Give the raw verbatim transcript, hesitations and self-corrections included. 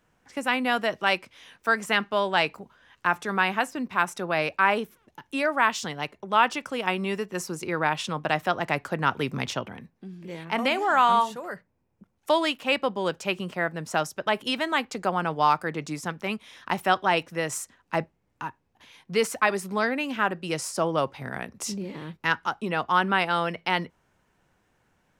Because I know that, like, for example, like after my husband passed away, I irrationally, like logically, I knew that this was irrational, but I felt like I could not leave my children. Yeah. And oh, they yeah, were all I'm sure. fully capable of taking care of themselves. But like even like to go on a walk or to do something, I felt like this, I, I this, I was learning how to be a solo parent, yeah. uh, you know, on my own. And